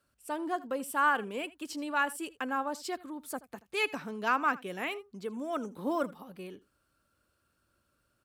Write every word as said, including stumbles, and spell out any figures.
सङ्घक बैसारमे किछु निवासी अनावश्यक रूपसँ ततेक हंगामा केलनि जे मोन घोर भऽ गेल।